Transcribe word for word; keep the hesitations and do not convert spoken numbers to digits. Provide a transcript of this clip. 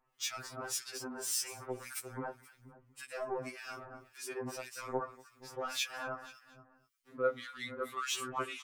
Chuck's messages in the same link format. To download the app, visit insight dot org slash app. Let me read the first twenty.